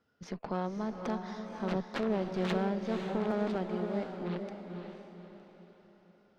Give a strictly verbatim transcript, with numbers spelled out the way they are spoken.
kwa Mata abaturage baza kuba babariwe